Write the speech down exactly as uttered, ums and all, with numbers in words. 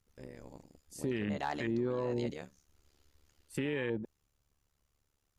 Eh, o, sí, o en general en tu vida diaria. Sí, de,